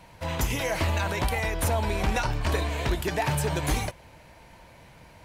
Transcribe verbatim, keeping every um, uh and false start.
Here, now they can't tell me nothing. We give that to the people.